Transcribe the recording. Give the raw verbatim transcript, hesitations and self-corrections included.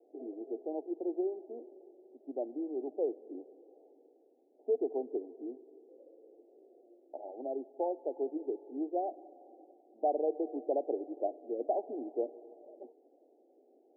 quindi che sono qui presenti, tutti i bambini rupetti. Siete contenti? Oh, una risposta così decisa varrebbe tutta la predica. Ho finito.